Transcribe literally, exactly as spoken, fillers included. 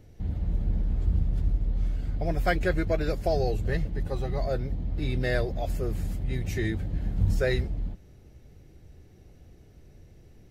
I want to thank everybody that follows me, because I got an email off of YouTube saying